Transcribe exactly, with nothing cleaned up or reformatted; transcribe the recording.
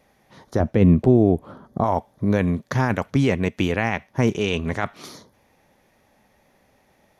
จะเป็นผู้ออกเงินค่าดอกเบี้ยในปีแรกให้เองนะครับ